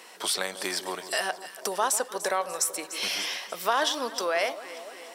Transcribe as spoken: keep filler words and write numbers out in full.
последните избори? Това са подробности. Mm-hmm. Важното е